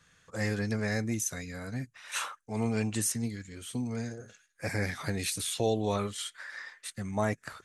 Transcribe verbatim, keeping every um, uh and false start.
Evreni beğendiysen yani onun öncesini görüyorsun ve eh, hani işte Saul var, işte Mike